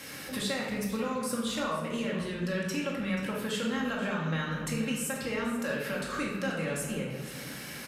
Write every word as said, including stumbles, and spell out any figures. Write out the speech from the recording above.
Försäkringsbolag som Chubb erbjuder till och med professionella brandmän till vissa klienter för att skydda deras egen.